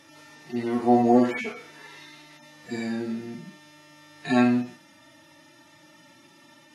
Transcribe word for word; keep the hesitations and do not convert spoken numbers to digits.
in your home workshop. Um, and